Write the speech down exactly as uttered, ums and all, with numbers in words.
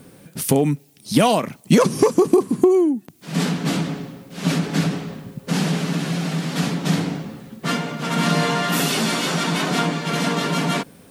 vom Jahr. Juhu!